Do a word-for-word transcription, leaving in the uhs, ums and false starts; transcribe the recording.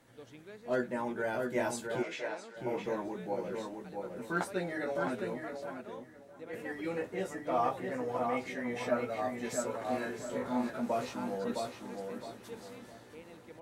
our downdraft gasification motor wood boilers. The first thing you're going to want to do, if your unit isn't off, you're going to want to make sure you shut it off just so it can on the combustion molds.